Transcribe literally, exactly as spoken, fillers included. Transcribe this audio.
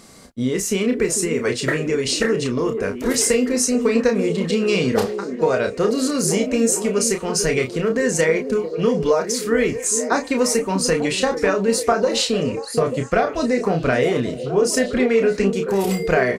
E esse N P C vai te vender o estilo de luta por cento e cinquenta mil de dinheiro. Agora, todos os itens que você consegue aqui no deserto, no Blox Fruits. Aqui você consegue o chapéu do espadachim. Só que para poder comprar ele, você primeiro tem que comprar